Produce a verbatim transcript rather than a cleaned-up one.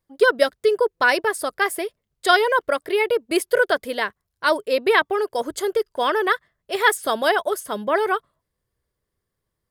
ଯୋଗ୍ୟ ବ୍ୟକ୍ତିଙ୍କୁ ପାଇବା ସକାଶେ ଚୟନ ପ୍ରକ୍ରିୟାଟି ବିସ୍ତୃତ ଥିଲା, ଆଉ ଏବେ ଆପଣ କହୁଛନ୍ତି କ'ଣ ନା ଏହା ସମୟ ଓ ସମ୍ବଳର